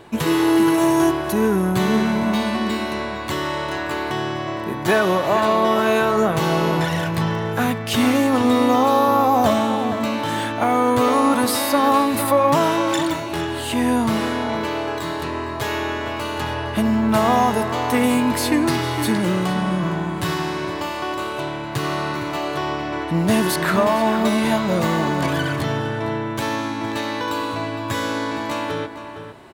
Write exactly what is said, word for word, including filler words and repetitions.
Gitu, they were all alone. I came along, I wrote a song for you, and all the things you do, and it was called Yellow.